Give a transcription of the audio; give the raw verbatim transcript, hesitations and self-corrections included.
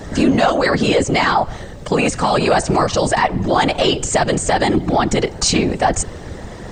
If you know where he is now, please call U S Marshals at one eight seven seven wanted two. That's